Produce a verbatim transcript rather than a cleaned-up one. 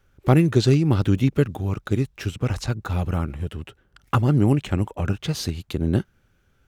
پنٕنۍ غذٲیی محدوٗدی پیٹھ غور کٔرتھ چھس بہٕ رژھاہ گابران ہیوٚتمت اما میون کھینک آرڈر چھا صحیح کنہٕ نہ۔